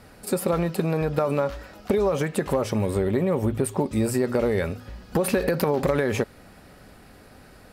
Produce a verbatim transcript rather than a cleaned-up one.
сравнительно недавно, приложите к вашему заявлению выписку из е гэ эр эн. После этого управляющая